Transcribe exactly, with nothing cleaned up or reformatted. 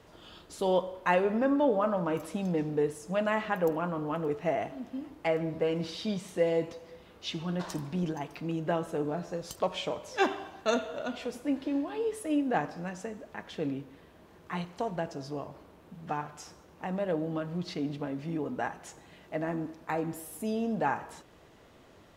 So I remember one of my team members, when I had a one-on-one with her, mm-hmm. and then she said she wanted to be like me. That was a, I said, stop short. She was thinking, why are you saying that? And I said, actually, I thought that as well. But I met a woman who changed my view on that. And I'm, I'm seeing that